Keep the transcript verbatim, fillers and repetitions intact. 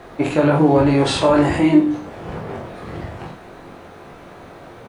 له ولي الصالحين